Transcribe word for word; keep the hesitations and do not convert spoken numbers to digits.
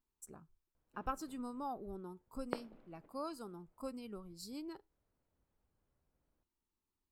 cela. À partir du moment où on en connaît la cause, on en connaît l'origine,